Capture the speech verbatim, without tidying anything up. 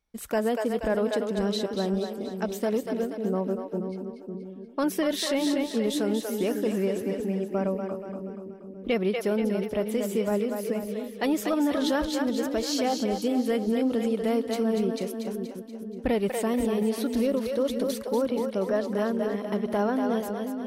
Предсказатели пророчат в нашей планете абсолютно новый путь. Он совершенен и лишен всех известных ныне пороков. Приобретенные в процессе эволюции, они словно ржавчина беспощадно день за днем разъедают человечество. Прорицания несут веру в то, что вскоре долгожданная, обетованная